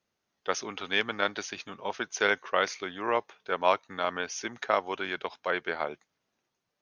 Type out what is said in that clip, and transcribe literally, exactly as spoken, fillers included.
Das Unternehmen nannte sich nun offiziell Chrysler Europe, der Markenname Simca wurde jedoch beibehalten.